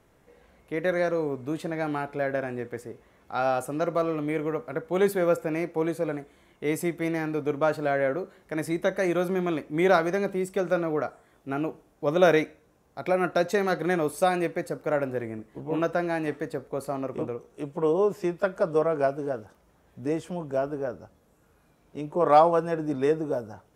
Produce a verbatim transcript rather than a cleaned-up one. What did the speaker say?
కేటీఆర్ గారు దూషణగా మాట్లాడారని చెప్పేసి ఆ సందర్భాలలో మీరు కూడా అంటే పోలీస్ వ్యవస్థని పోలీసులని ఏసీపీని అందు దుర్భాషలు ఆడాడు. కానీ సీతక్క ఈరోజు మిమ్మల్ని మీరు ఆ విధంగా తీసుకెళ్తున్నా కూడా నన్ను వదలరే అట్లా నా టచ్ అయ్యాక నేను వస్తా అని చెప్పి చెప్పుకురావడం జరిగింది. ఉన్నతంగా అని చెప్పి చెప్పుకొస్తా ఉన్నారు కొందరు. ఇప్పుడు సీతక్క దొర కాదు కదా, దేశ్ముఖ్ కాదు కదా, ఇంకో రావు అనేది లేదు కదా.